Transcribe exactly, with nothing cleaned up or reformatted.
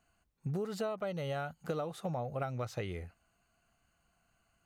बुरजा बायनाया गोलाव समाव रां बासायो।